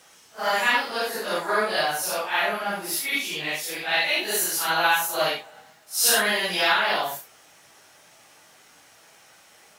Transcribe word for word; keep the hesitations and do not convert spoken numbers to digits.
I haven't looked at the rota, so I don't know who's preaching next week. I think this is my last, like, sermon in the aisle.